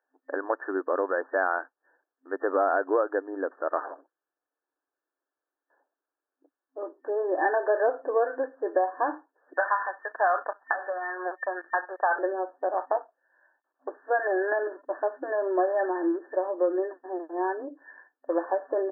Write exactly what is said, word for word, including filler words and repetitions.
الماتش بيبقى ربع ساعة، بتبقى أجواء جميلة بصراحة. اوكي، انا جربت برضو السباحة السباحة حسيتها ألطف حاجة يعني ممكن حد يتعلمها بصراحة، خصوصا ان انا مش بخاف من المية، ما عنديش رهبة منها يعني، فبحس ان